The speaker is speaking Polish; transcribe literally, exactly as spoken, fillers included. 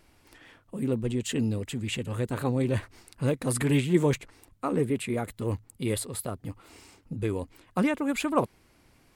O ile będzie czynny, oczywiście trochę taka o ile lekka zgryźliwość, ale wiecie jak to jest ostatnio było. Ale ja trochę przewrotnie.